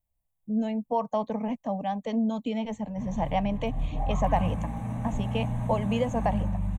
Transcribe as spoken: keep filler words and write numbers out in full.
no importa otro restaurante, no tiene que ser necesariamente esa tarjeta. Así que olvida esa tarjeta.